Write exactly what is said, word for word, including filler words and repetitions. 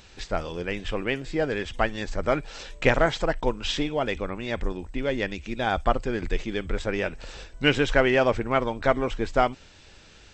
Estado, de la insolvencia de la España estatal que arrastra consigo a la economía productiva y aniquila a parte del tejido empresarial. No es descabellado afirmar, don Carlos, que está